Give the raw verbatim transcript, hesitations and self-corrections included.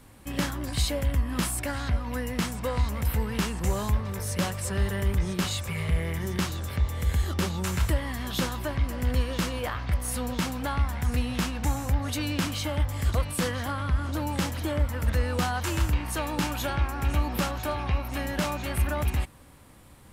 Ja bym się o skały, bo twój głos jak syreni śpiew uderza we mnie jak tsunami, budzi się oceanu gniew, gdy ławicą żalu gwałtowny robię zwrot.